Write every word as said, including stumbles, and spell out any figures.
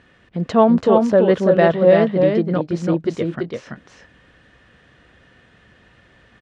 And Tom, and Tom thought so little about her that he did not perceive the difference.